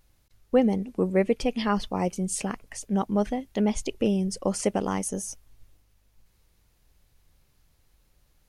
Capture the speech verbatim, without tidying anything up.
Women were riveting housewives in slacks, not mother, domestic beings, or civilizers.